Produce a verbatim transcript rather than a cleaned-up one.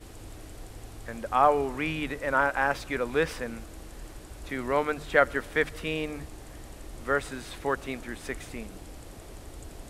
And I will read, and I ask you to listen to Romans chapter fifteen, verses fourteen through sixteen.